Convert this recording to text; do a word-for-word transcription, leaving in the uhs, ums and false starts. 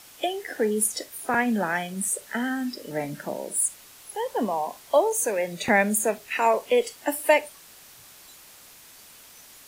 increased fine lines and wrinkles. Furthermore, also in terms of how it affects